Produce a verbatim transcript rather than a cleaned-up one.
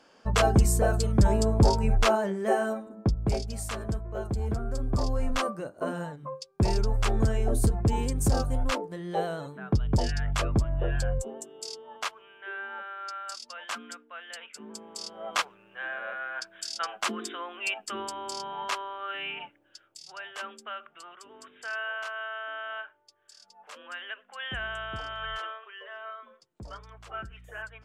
Bagay sa'kin ayaw mong ipaalam, eh di sana pakiramdam ko ay magaan. Pero kung ayaw sabihin sa'kin huwag na lang. Tama na, ayoko na. Una palang napalayo na ang pusong ito'y walang pagdurusa. Kung alam ko lang mga bagay sa'kin